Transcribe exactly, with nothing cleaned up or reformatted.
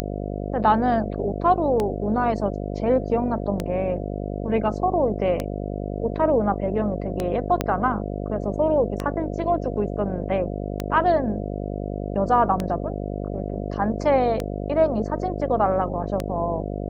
근데 나는 그 오타루 운하에서 제일 기억났던 게 우리가 서로 이제 오타루 운하 배경이 되게 예뻤잖아. 그래서 서로 이렇게 사진 찍어주고 있었는데 다른 여자 남자분? 그 단체 일행이 사진 찍어달라고 하셔서